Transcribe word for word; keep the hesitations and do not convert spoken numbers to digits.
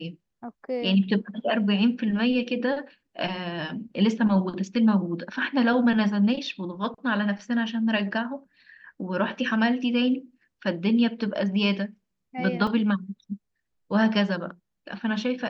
اوكي. يعني بتبقى في أربعين في المية كده آه لسه موجودة، ستيل موجودة. فاحنا لو ما نزلناش وضغطنا على نفسنا عشان نرجعه ورحتي حملتي تاني، فالدنيا بتبقى زيادة ايوه. بالدبل معاكي، وهكذا بقى. فأنا شايفة